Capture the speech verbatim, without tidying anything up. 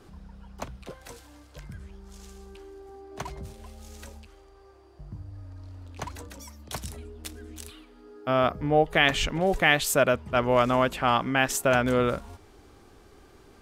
Uh, mókás, mókás szerette volna, hogyha meztelenül